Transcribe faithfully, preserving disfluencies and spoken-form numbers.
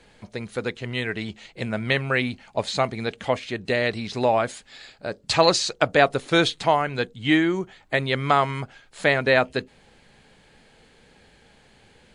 Something for the community in the memory of something that cost your dad his life. Uh, tell us about the first time that you and your mum found out that